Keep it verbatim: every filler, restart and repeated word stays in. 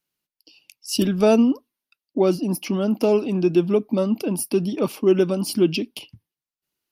Sylvan was instrumental in the development and study of relevance logic.